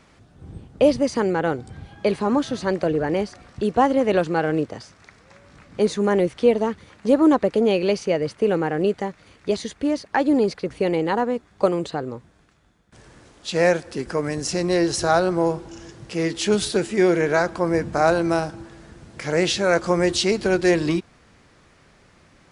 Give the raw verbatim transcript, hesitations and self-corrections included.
Es de San Marón, el famoso santo libanés y padre de los maronitas. En su mano izquierda lleva una pequeña iglesia de estilo maronita y a sus pies hay una inscripción en árabe con un salmo. Certi, come insegna il salmo, che il giusto fiorerà come palma, crescerà come cedro del Libano.